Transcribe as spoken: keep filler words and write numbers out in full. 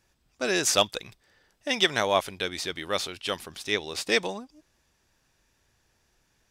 but it is something. And given how often W C W wrestlers jump from stable to stable,